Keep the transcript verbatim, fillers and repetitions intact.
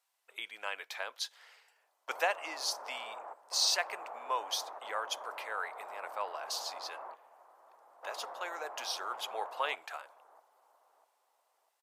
eighty-nine attempts. But that is the second most yards per carry in the N F L last season. That's a player that deserves more playing time.